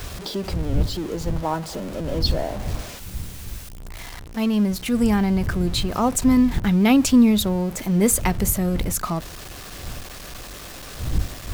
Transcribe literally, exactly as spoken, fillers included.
Q community is advancing in Israel. My name is Juliana Nicolucci Altman. I'm nineteen years old, and this episode is called